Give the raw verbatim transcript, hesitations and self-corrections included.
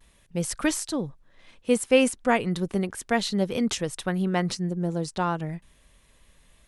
"Miss Cristel." His face brightened with an expression of interest when he mentioned the miller's daughter.